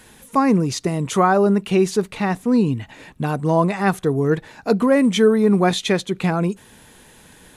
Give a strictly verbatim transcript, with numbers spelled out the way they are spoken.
finally stand trial in the case of Kathleen. Not long afterward, a grand jury in Westchester County